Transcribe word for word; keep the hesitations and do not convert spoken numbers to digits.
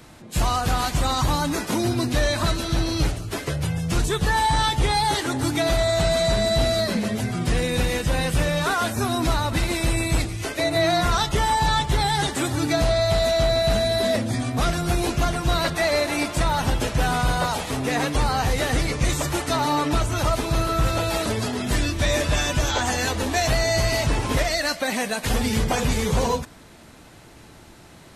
सारा जहान घूम के हम तुझ पे आके रुक गए, तेरे जैसे आसमां भी तेरे आगे आगे झुक गए। और लूं कलमा तेरी चाहत का, कहता है यही इश्क का मजहब। दिल पे रहना है अब मेरे, तेरा पहरा खली बली हो।